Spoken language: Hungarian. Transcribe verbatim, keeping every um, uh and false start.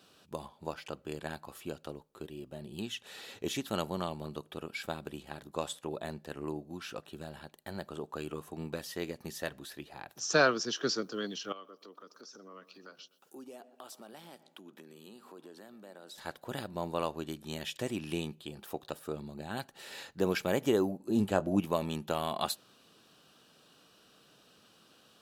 a vastagbélrák a fiatalok körében is, és itt van a vonalban dr. Schwab Richárd gasztroenterológus, akivel hát ennek az okairól fogunk beszélgetni. Szervusz, Richárd! Szervusz, és köszöntöm én is a hallgatókat, köszönöm a meghívást. Ugye azt már lehet tudni, hogy az ember az hát korábban valahogy egy ilyen steril lényként fogta föl magát, de most már egyre inkább úgy van, mint a, azt